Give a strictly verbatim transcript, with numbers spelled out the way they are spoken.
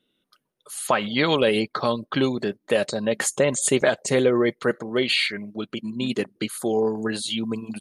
Fayolle concluded that an extensive artillery preparation would be needed before resuming